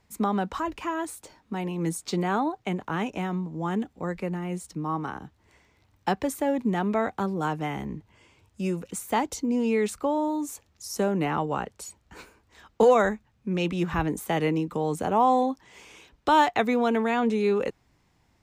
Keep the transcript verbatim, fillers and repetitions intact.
It's Mama Podcast. My name is Janelle, and I am one organized mama. Episode number eleven. You've set New Year's goals, so now what? Or maybe you haven't set any goals at all, but everyone around you